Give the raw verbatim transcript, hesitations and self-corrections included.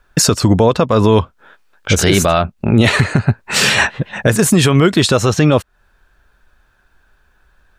ich dazu gebaut habe. Also Streber. Es ist, ja, es ist nicht unmöglich, dass das Ding auf